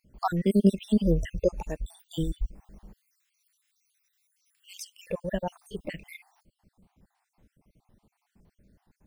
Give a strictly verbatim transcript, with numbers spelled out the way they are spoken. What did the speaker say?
ก่อนหน้านี้พี่หนูทำตัวปกติดีไม่รู้แต่ว่าคิดแบบนั้น